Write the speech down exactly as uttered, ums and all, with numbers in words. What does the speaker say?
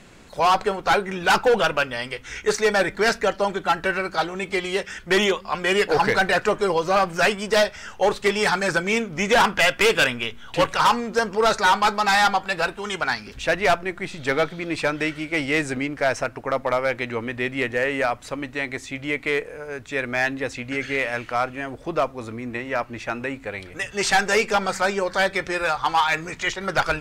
ख्वाब के मुताबिक लाखों घर बन जाएंगे। इसलिए मैं रिक्वेस्ट करता हूं कि कॉन्ट्रैक्टर कॉलोनी के लिए मेरी मेरी okay. हम कॉन्ट्रैक्टर की हौसला अफजाई की जाए और उसके लिए हमें जमीन दीजिए, हम पे, पे करेंगे। और हम पूरा इस्लामाबाद बनाया, हम अपने घर क्यों नहीं बनाएंगे? शाह जी, आपने किसी जगह की भी निशानदेही की कि ये जमीन का ऐसा टुकड़ा पड़ा हुआ है कि जो हमें दे दिया जाए, या आप समझते हैं कि सीडीए के चेयरमैन या सीडीए के एहलकार जो है वो खुद आपको जमीन दें, या आप निशानदेही करेंगे? निशानदेही का मसला ये होता है कि फिर हम एडमिनिस्ट्रेशन में दखल